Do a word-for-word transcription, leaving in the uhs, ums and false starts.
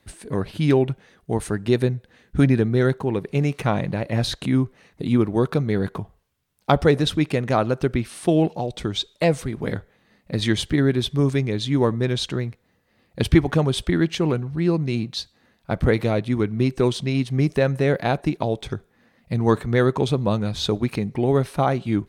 or healed or forgiven, who need a miracle of any kind, I ask you that you would work a miracle. I pray this weekend, God, let there be full altars everywhere as your Spirit is moving, as you are ministering, as people come with spiritual and real needs. I pray, God, you would meet those needs, meet them there at the altar, and work miracles among us so we can glorify you